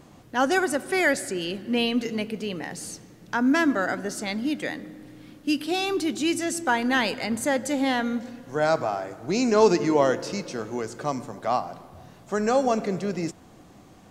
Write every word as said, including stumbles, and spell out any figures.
Now there was a Pharisee named Nicodemus, a member of the Sanhedrin. He came to Jesus by night and said to him, "Rabbi, we know that you are a teacher who has come from God, for no one can do these